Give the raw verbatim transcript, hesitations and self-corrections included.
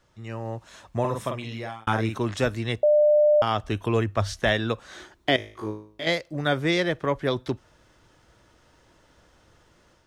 monofamiliari col giardinetto, i colori pastello. Ecco, è una vera e propria utopia.